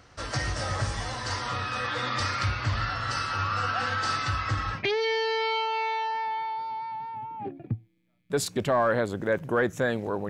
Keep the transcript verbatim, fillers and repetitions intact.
This guitar has a, that great thing where when